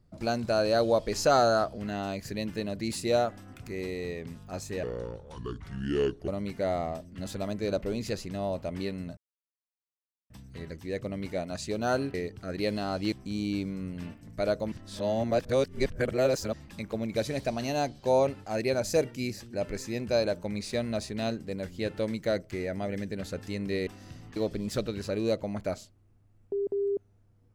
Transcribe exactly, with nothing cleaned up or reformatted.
Planta de agua pesada, una excelente noticia que hace a la actividad económica no solamente de la provincia, sino también eh, la actividad económica nacional. Eh, Adriana Diego y mm, para son en comunicación esta mañana con Adriana Serkis, la presidenta de la Comisión Nacional de Energía Atómica, que amablemente nos atiende. Diego Penizzotto te saluda, ¿cómo estás?